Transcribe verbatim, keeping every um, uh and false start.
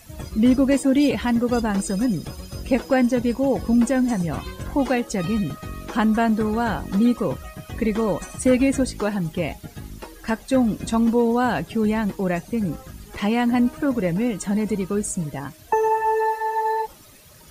미국의 소리 한국어 방송은 객관적이고 공정하며 포괄적인 한반도와 미국 그리고 세계 소식과 함께 각종 정보와 교양, 오락 등 다양한 프로그램을 전해드리고 있습니다.